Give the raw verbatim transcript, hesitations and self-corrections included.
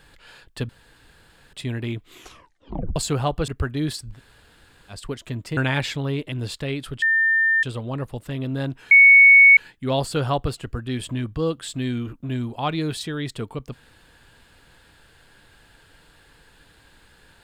to opportunity. Also help us to produce this, which continue internationally in the States, which is a wonderful thing. And then you also help us to produce new books, new new audio series to equip the